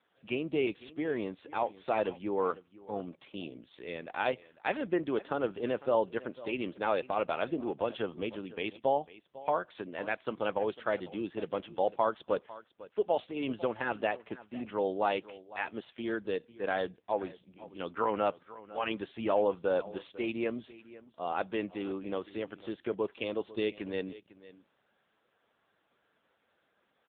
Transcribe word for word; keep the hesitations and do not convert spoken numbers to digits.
game day experience outside of your home teams. And I, I haven't been to a ton of N F L different stadiums now that I thought about it. I've been to a bunch of Major League Baseball parks, and, and that's something I've always tried to do is hit a bunch of ballparks. But football stadiums don't have that cathedral-like atmosphere that, that I've always, you know, grown up wanting to see all of the, the stadiums. Uh, I've been to, you know, San Francisco, both Candlestick, and then